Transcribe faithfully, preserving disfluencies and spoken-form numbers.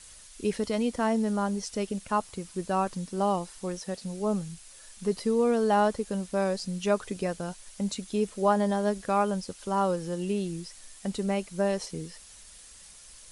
If at any time a man is taken captive with ardent love for a certain woman, the two are allowed to converse and joke together, and to give one another garlands of flowers or leaves, and to make verses.